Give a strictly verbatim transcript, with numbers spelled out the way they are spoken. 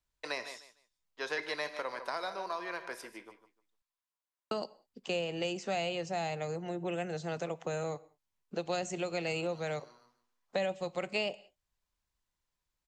¿Quién es? Yo sé quién es, pero me estás hablando de un audio en específico. Que él le hizo a ella, o sea, el audio es muy vulgar, entonces no te lo puedo, no te puedo decir lo que le digo, pero, Mm, pero fue porque